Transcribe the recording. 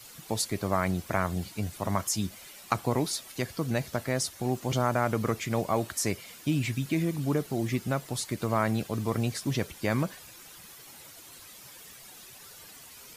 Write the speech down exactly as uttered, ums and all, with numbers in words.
poskytování právních informací. Akorus v těchto dnech také spolu pořádá dobročinnou aukci. Jejíž výtěžek bude použit na poskytování odborných služeb těm,